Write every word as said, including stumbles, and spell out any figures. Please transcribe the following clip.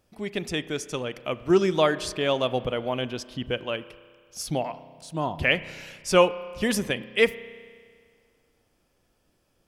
We can take this to like a really large scale level, but I want to just keep it like small. Small. Okay. So here's the thing. If